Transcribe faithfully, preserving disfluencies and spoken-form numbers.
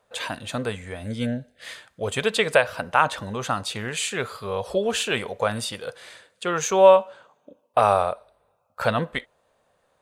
产生的原因，我觉得这个在很大程度上其实是和忽视有关系的。就是说呃，可能比